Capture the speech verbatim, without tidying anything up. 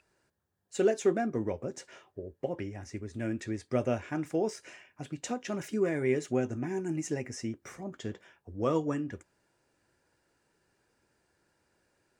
So let's remember Robert, or Bobby as he was known to his brother Handforth, as we touch on a few areas where the man and his legacy prompted a whirlwind of